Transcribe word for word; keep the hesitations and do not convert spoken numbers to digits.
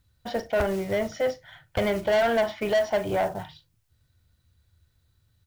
Los estadounidenses penetraron las filas aliadas.